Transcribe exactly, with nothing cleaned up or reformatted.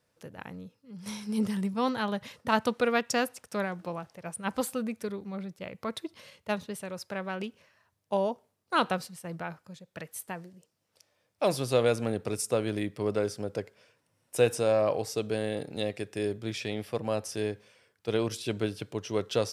teda ani nedali von, ale táto prvá časť, ktorá bola teraz naposledy, ktorú môžete aj počuť, tam sme sa rozprávali o, no tam sme sa iba akože predstavili. Tam sme sa viac menej predstavili, povedali sme tak cca o sebe nejaké tie bližšie informácie, ktoré určite budete počúvať čas